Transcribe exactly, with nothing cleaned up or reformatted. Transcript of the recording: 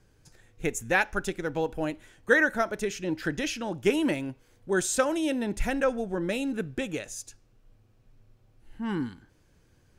hits that particular bullet point. Greater competition in traditional gaming, where Sony and Nintendo will remain the biggest. Hmm.